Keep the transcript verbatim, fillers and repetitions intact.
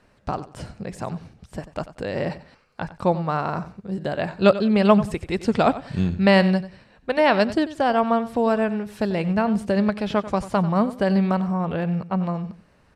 ballt liksom, sätt att, eh, att komma vidare. L- mer långsiktigt såklart. Mm. Men, men även typ så här om man får en förlängd anställning, man kanske har kvar samma anställning, man har en annan